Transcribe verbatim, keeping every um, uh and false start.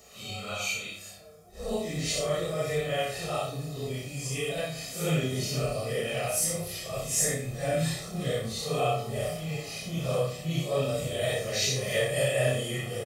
kihívásait. Optimista vagyok azért, mert látom utóbbi tíz évben fölnőtt egy fiatal generáció, aki szerintem ugyanúgy tovább tudják vinni, mint a mi annak hetvenes évek elején